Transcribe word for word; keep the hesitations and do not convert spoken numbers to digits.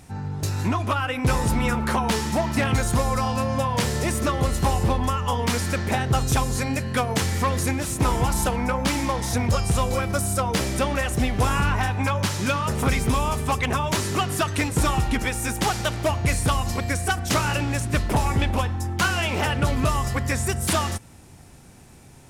Nobody knows me, I'm cold. Walk down this road all alone. It's no one's fault but my own. It's the path I've chosen to go. Frozen in snow, I show no emotion whatsoever. So don't ask me why I have no love for these motherfucking hoes. Blood-sucking succubuses. What the fuck is up with this? I've tried in this department, but I ain't had no luck with this. It sucks.